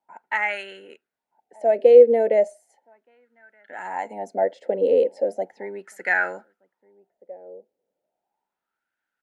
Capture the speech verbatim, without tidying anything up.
I, so I gave notice, uh, I think it was March twenty-eighth, so it was like three weeks ago.